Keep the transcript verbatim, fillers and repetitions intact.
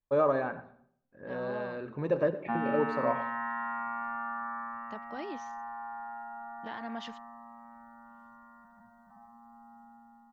صغيره يعني. آه، اه. الكوميديا بتاعتها حلوه قوي بصراحه. طب كويس. لا انا ما شفت.